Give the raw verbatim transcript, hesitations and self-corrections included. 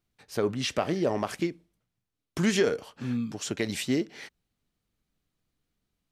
Ça oblige Paris à en marquer plusieurs mmh. pour se qualifier.